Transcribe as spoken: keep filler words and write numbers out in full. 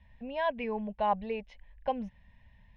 ਗਰਮੀਆਂ ਦਿਓ ਮੁਕਾਬਲੇ 'ਚ ਕਮਜ਼ੋਰ